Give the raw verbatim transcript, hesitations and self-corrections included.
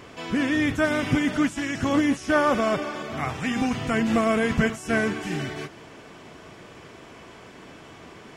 I tempi in cui si cominciava a ributta in mare i pezzenti